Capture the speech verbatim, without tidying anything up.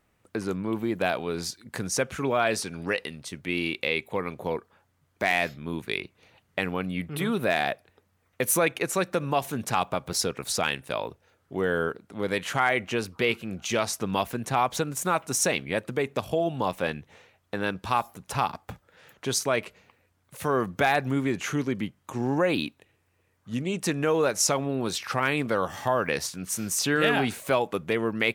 is a movie that was conceptualized and written to be a quote unquote bad movie. And when you mm-hmm. do that, it's like it's like the muffin top episode of Seinfeld, where where they try just baking just the muffin tops, and it's not the same. You have to bake the whole muffin and then pop the top. Just like for a bad movie to truly be great, you need to know that someone was trying their hardest and sincerely yeah. felt that they were making